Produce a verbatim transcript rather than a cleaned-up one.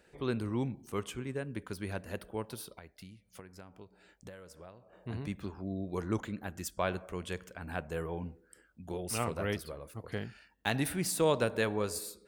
People in the room virtually then, because we had headquarters, I T, for example, there as well, mm-hmm. and people who were looking at this pilot project and had their own goals oh, for that great. as well, of course. Okay. And if we saw that there was